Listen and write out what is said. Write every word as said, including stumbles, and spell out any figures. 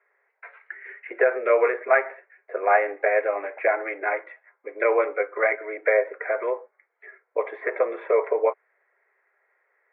She doesn't know what it's like to lie in bed on a January night with no one but Gregory Bear to cuddle, or to sit on the sofa watching